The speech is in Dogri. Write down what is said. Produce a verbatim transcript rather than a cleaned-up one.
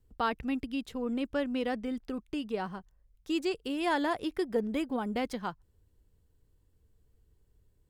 अपार्टमैंट गी छोड़ने पर मेरा दिल त्रुट्टी गेआ हा की जे एह् आह्‌ला इक गंदे गुआंढै च हा।